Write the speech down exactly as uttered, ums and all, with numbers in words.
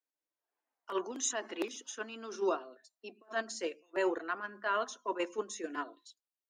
Alguns setrills són inusuals i poden ser o bé ornamentals o bé funcionals.